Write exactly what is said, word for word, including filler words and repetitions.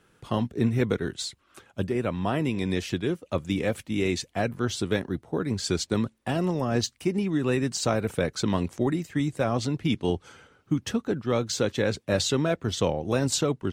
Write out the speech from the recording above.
pump inhibitors, a data mining initiative of the F D A's Adverse Event Reporting System analyzed kidney-related side effects among forty-three thousand people who took a drug such as esomeprazole, lansoprazole,